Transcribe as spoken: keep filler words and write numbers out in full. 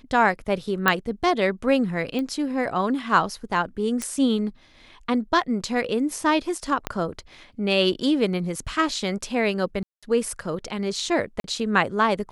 dark that he might the better bring her into her own house without being seen, and buttoned her inside his topcoat, nay, even in his passion tearing open his waistcoat and his shirt that she might lie the